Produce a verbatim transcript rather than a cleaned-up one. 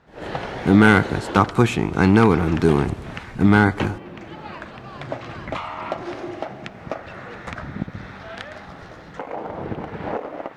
America, stop pushing. I know what I'm doing. America.